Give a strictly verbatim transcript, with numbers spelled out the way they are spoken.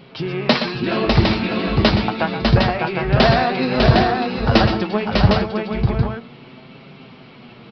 I like the way you